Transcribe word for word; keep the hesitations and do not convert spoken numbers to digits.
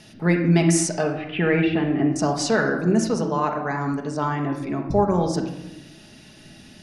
great mix of curation and self-serve. And this was a lot around the design of, you know, portals and